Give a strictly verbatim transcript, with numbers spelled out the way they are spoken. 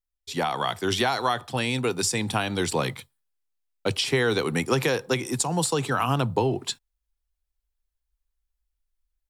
yacht rock. There's yacht rock plane, but at the same time, there's like a chair that would make like a like it's almost like you're on a boat.